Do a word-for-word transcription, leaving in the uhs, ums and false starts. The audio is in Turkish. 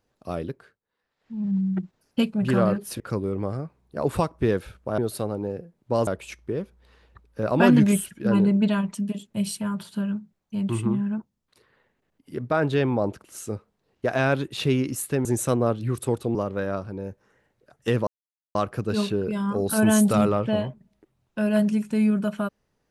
aylık. Hmm. Tek mi Bir artı kalıyorsun? kalıyorum aha. Ya ufak bir ev. Bayılmıyorsan hani bazen küçük bir ev. E, ama Ben de büyük lüks yani. ihtimalle bir artı bir eşya tutarım diye Hı hı. düşünüyorum. Ya bence en mantıklısı. Ya eğer şeyi istemez insanlar yurt ortamlar veya hani ev Yok arkadaşı ya olsun isterler falan. öğrencilikte öğrencilikte yurda falan